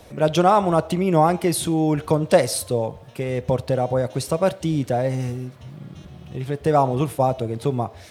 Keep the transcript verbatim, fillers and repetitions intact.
Ragionavamo un attimino anche sul contesto che porterà poi a questa partita e riflettevamo sul fatto che insomma